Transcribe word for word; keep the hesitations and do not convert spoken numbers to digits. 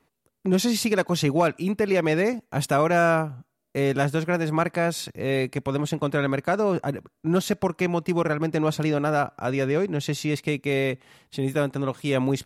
no sé si sigue la cosa igual. Intel y A M D, hasta ahora eh, las dos grandes marcas eh, que podemos encontrar en el mercado. No sé por qué motivo realmente no ha salido nada a día de hoy. No sé si es que, que se necesita una tecnología muy,